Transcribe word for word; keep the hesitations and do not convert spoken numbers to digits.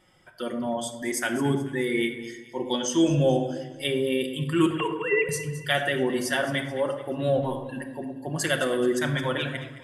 trastornos de salud de, por consumo, eh, incluso puedes categorizar mejor cómo, cómo, cómo se categorizan mejor en la gente.